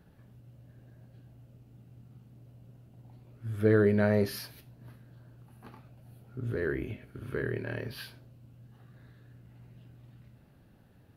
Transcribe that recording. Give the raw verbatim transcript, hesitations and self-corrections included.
Very nice. Very, very nice.